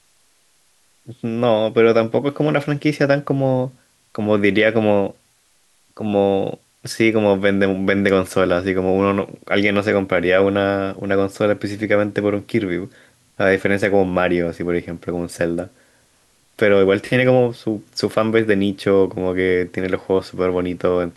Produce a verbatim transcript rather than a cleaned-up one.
No, pero tampoco es como una franquicia tan como, como diría, como, como, sí, como vende, vende consolas, así como uno no- alguien no se compraría una, una consola específicamente por un Kirby, a diferencia como un Mario, así por ejemplo, como un Zelda. Pero igual tiene como su, su fanbase de nicho, como que tiene los juegos súper bonitos,